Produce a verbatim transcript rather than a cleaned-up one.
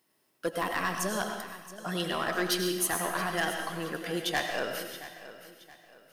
But that adds up. You know, every two weeks that'll add up on your paycheck of